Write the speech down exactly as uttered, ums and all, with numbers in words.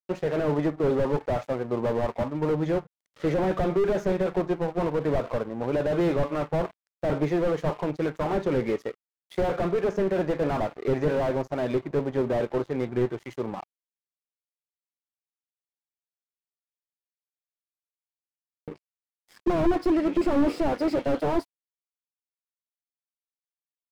সেখানে অভিযুক্ত অভিভাবক তার সঙ্গে দুর্ব্যবহার করেন বলে অভিযোগ। সেই সময় কম্পিউটার সেন্টার কর্তৃপক্ষ কোনো প্রতিবাদ করেনি। মহিলা দাবি, এই ঘটনার পর তার বিশেষভাবে সক্ষম ছেলে ট্রমায় চলে গিয়েছে, সে আর কম্পিউটার সেন্টারে যেতে নারাজ। এর জেরে রায়গঞ্জ থানায় লিখিত অভিযোগ দায়ের করেছে নিগৃহীত শিশুর মা। আমার ছেলের একটি সমস্যা আছে, সেটা হচ্ছে